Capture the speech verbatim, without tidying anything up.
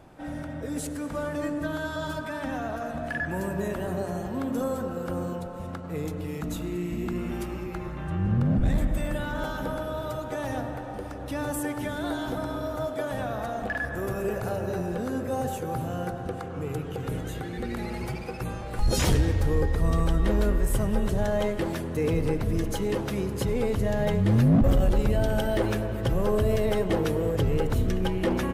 इश्क बढ़ता गया मोने राम दोनों एक जी, मैं तेरा हो गया क्या से क्या हो गया और अलगा शुहार में जी। दिल को कौन समझाए तेरे पीछे पीछे जाए बालियारी होए मोरे जी।